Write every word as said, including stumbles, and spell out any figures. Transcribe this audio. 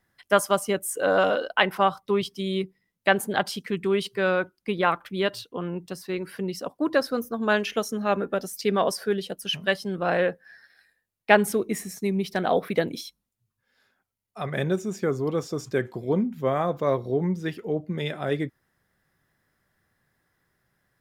das, was jetzt äh, einfach durch die ganzen Artikel durchgejagt wird. Und deswegen finde ich es auch gut, dass wir uns nochmal entschlossen haben, über das Thema ausführlicher zu sprechen, weil ganz so ist es nämlich dann auch wieder nicht. Am Ende ist es ja so, dass das der Grund war, warum sich OpenAI